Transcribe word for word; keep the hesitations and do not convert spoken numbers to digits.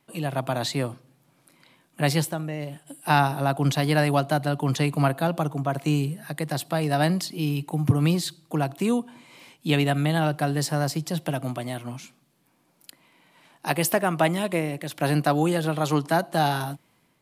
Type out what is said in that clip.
i la reparació. Gràcies també a la consellera d'Igualtat del Consell Comarcal per compartir aquest espai d'avenç i compromís col·lectiu i, evidentment, a l'alcaldessa de Sitges per acompanyar-nos. Aquesta campanya que, que es presenta avui és el resultat de,